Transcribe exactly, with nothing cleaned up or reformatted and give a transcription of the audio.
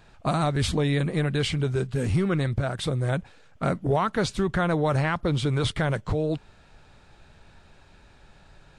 uh, obviously, in, in addition to the, the human impacts on that. Uh, walk us through kind of what happens in this kind of cold